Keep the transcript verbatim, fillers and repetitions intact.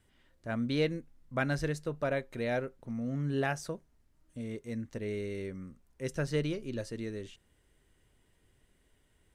También van a hacer esto para crear como un lazo eh, entre esta serie y la serie de